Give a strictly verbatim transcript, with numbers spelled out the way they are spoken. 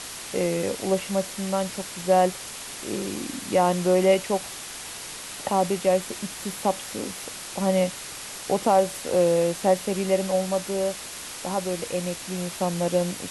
E, ulaşım açısından çok güzel. E, Yani böyle çok, tabiri caizse içsiz sapsız, hani o tarz e, serserilerin olmadığı, daha böyle emekli insanların